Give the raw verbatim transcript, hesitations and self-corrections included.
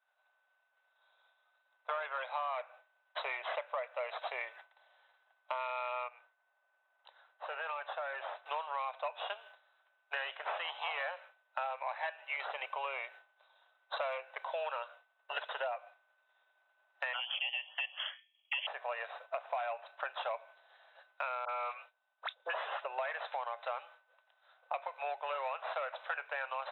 very, very hard to separate those two. Um, so then I chose non-raft option. Now you can see here, um, I hadn't used any glue, so the corner lifted up, and basically a, a failed print shop. Um, this is the latest one I've done. I put more glue on, so it's printed down nice.